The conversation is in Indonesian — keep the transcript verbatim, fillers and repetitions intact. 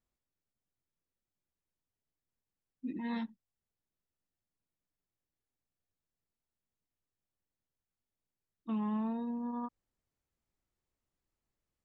Mm-mm. Oh.